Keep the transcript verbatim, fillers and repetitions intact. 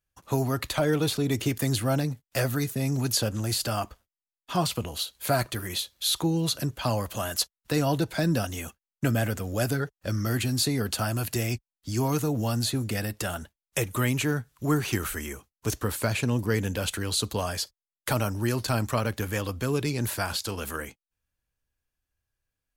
who work tirelessly to keep things running, everything would suddenly stop. Hospitals, factories, schools, and power plants, they all depend on you. No matter the weather, emergency, or time of day, you're the ones who get it done. At Grainger, we're here for you with professional-grade industrial supplies. Count on real-time product availability and fast delivery.